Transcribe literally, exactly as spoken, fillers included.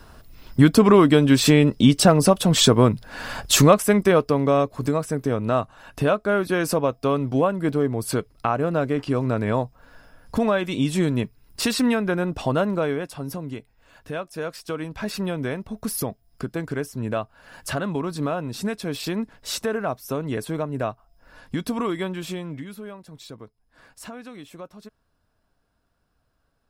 유튜브로 의견 주신 이창섭 청취자분, 중학생 때였던가 고등학생 때였나 대학가요제에서 봤던 무한궤도의 모습 아련하게 기억나네요. 콩아이디 이주윤님, 칠십 년대는 번안가요의 전성기, 대학 재학 시절인 팔십 년대엔 포크송, 그땐 그랬습니다. 잘은 모르지만 신해철 씨는 시대를 앞선 예술가입니다. 유튜브로 의견 주신 류소영 청취자분, 사회적 이슈가 터질